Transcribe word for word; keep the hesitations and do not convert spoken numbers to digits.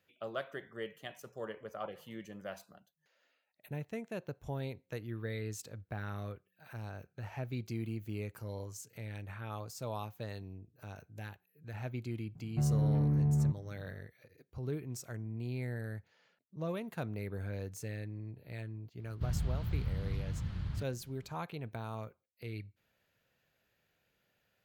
electric grid can't support it without a huge investment. And I think that the point that you raised about uh, the heavy-duty vehicles and how so often uh, that the heavy-duty diesel and similar pollutants are near low-income neighborhoods and and you know less wealthy areas. So as we were talking about a